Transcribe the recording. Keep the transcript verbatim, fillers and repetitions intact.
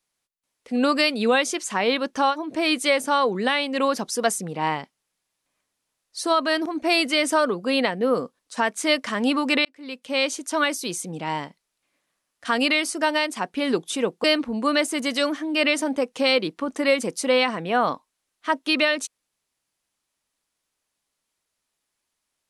등록은 이월 십사일부터 홈페이지에서 온라인으로 접수받습니다. 수업은 홈페이지에서 로그인한 후 좌측 강의 보기를 클릭해 시청할 수 있습니다. 강의를 수강한 자필 녹취록은 본부 메시지 중 한 개를 선택해 리포트를 제출해야 하며 학기별